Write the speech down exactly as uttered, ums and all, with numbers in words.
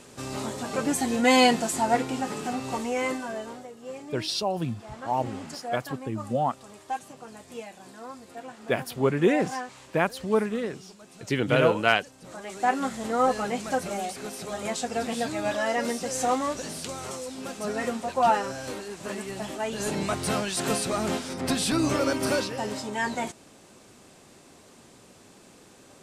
nuestros propios alimentos, saber qué es lo que estamos comiendo, de dónde viene. They're solving problems. That's what they want. That's what it is. That's what it is. It's even better than that. Conectarnos de nuevo con esto que en realidad yo creo que es lo que verdaderamente somos, volver un poco a, a nuestras raíces. Alucinante.